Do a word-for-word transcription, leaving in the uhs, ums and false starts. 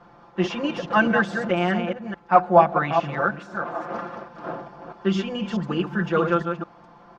Does she need to understand how cooperation works? Does she need to wait for JoJo's